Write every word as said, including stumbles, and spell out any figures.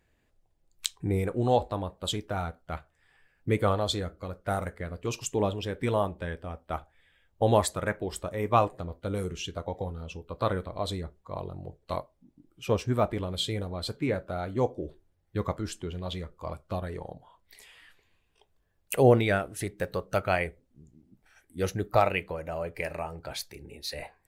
niin unohtamatta sitä, että mikä on asiakkaalle tärkeää. Että joskus tulee sellaisia tilanteita, että omasta repusta ei välttämättä löydy sitä kokonaisuutta tarjota asiakkaalle, mutta se olisi hyvä tilanne siinä vaiheessa tietää joku, joka pystyy sen asiakkaalle tarjoamaan. On, ja sitten totta kai, jos nyt karrikoidaan oikein rankasti, niin se